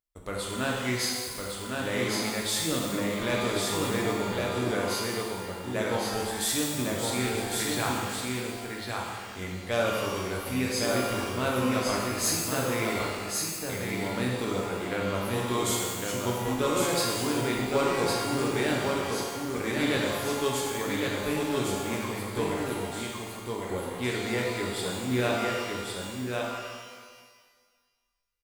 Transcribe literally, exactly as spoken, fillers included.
Los personajes, personajes, la eliminación de un plato de cordero con verduras, la composición de un cielo estrellado. En cada fotografía se ve plasmado una partecita de en el momento de revelar las fotos, su computadora se vuelve en cuarto oscuro de ambos, revela las fotos con el aspecto de los viejos fotógrafos. Cualquier viaje o salida, viaje o salida